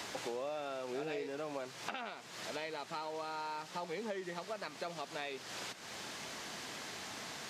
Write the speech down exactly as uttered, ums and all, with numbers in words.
của Nguyễn Hy nữa đúng không anh? Ở đây là phao phao Nguyễn Hy thì không có nằm trong hộp này.